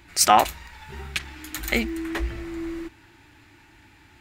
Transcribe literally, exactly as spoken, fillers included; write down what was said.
Stop. I